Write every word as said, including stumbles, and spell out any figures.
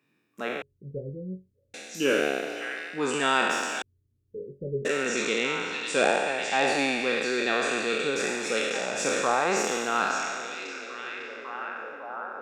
like yeah, was not in the beginning. So as we went through and I was going to go through it, it was like a surprise and not